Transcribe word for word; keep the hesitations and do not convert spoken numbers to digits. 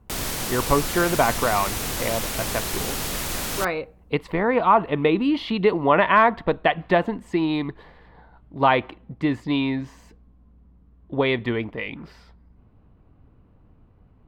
your poster in the background, and a step stool. Right. It's very odd. And maybe she didn't want to act, but that doesn't seem like Disney's way of doing things.